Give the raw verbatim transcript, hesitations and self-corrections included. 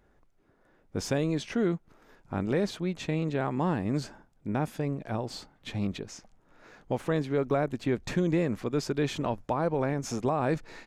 The saying is true, unless we change our minds, nothing else changes. Well, friends, we are glad that you have tuned in for this edition of Bible Answers Live.